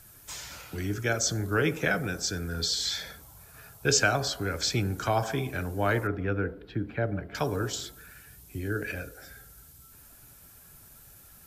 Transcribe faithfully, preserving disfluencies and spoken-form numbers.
We've got some gray cabinets in this, this house. We have seen coffee and white are the other two cabinet colors here at